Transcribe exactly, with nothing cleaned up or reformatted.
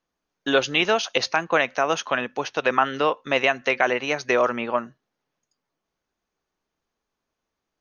Los nidos están conectados con el puesto de mando mediante galerías de hormigón.